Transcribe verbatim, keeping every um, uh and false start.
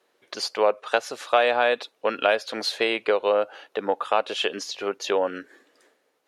Gibt es dort Pressefreiheit und leistungsfähigere demokratische Institutionen?